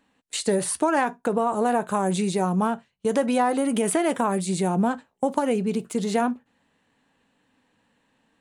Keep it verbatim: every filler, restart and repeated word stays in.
işte spor ayakkabı alarak harcayacağıma ya da bir yerleri gezerek harcayacağıma o parayı biriktireceğim.